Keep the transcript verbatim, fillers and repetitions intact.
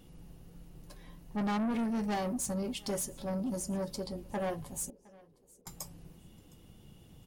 A number of events in each discipline is noted in parentheses.